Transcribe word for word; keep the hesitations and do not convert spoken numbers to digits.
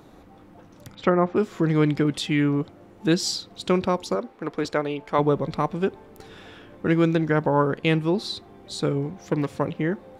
Starting off with, we're going to go ahead and go to this stone top slab. We're going to place down a cobweb on top of it. We're going to go ahead and then grab our anvils. So from the front here,